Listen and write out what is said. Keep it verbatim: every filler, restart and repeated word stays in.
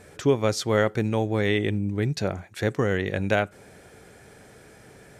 two of us were up in Norway in winter, in February, and that